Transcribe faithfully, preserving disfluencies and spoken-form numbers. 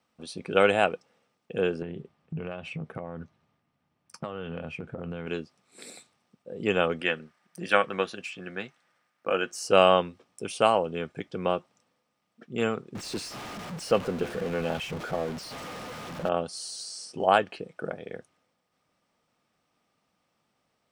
obviously because I already have it. It is a international card. On an international card, and there it is. You know, again, these aren't the most interesting to me, but it's um, they're solid. You know, picked them up. You know, it's just something different. International cards. Uh, slide kick right here.